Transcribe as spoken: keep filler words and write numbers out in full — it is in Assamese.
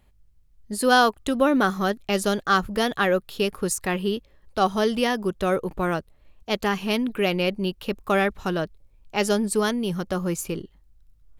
যোৱা অক্টোবৰ মাহত এজন আফগান আৰক্ষীয়ে খোজকাঢ়ি টহল দিয়া গোটৰ ওপৰত এটা হেণ্ড গ্ৰেনেড নিক্ষেপ কৰাৰ ফলত এজন জোৱান নিহত হৈছিল।